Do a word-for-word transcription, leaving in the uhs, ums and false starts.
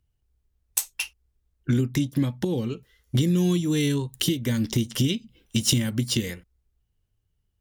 Lutic mapol ginongo yweyo ki gang ticgi i ceng abicel.